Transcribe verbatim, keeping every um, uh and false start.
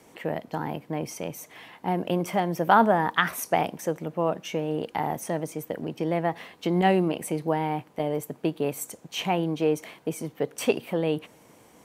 accurate diagnosis. Um, in terms of other aspects of laboratory uh, services that we deliver, genomics is where there is the biggest changes. This is particularly